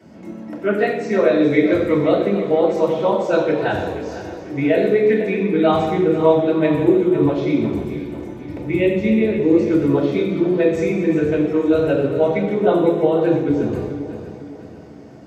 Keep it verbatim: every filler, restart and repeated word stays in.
Protects your elevator from melting faults or short circuit hazards. The elevator team will ask you the problem and go to the machine room. The engineer goes to the machine room and sees in the controller that the forty-two number fault is visible.